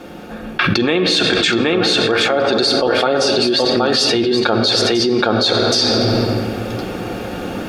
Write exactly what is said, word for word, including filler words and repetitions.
The name Super two names refer to the spotlights used in stadium concerts. Stadium concerts.